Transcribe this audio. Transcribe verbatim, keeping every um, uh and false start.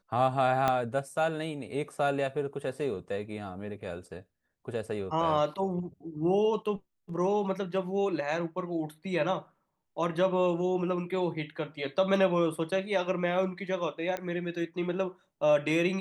हाँ हाँ हाँ, दस साल नहीं, नहीं एक साल या फिर कुछ ऐसे ही होता है कि हाँ, मेरे ख्याल से कुछ ऐसा ही होता है। हाँ तो वो तो ब्रो मतलब जब वो लहर ऊपर को उठती है ना, और जब वो मतलब उनके वो हिट करती है, तब मैंने वो सोचा कि अगर मैं उनकी जगह होता यार, मेरे में तो इतनी मतलब डेयरिंग